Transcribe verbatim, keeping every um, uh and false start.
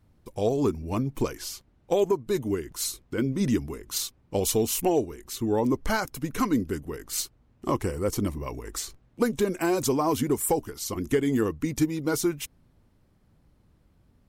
All in one place. All the big wigs, then medium wigs. Also small wigs who are on the path to becoming big wigs. Okay, that's enough about wigs. LinkedIn Ads allows you to focus on getting your B two B message